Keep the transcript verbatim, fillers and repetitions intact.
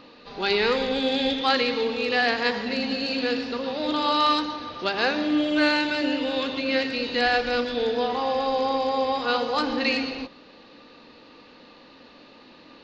وينقلب إلى أهله مسرورا وأما من أوتي كتابه وراء ظهره